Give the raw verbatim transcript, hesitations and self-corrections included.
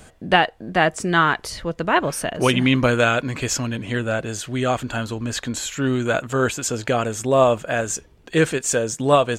that that's not what the Bible says. What you mean by that, and in case someone didn't hear that, is we oftentimes will misconstrue that verse that says God is love as if it says love is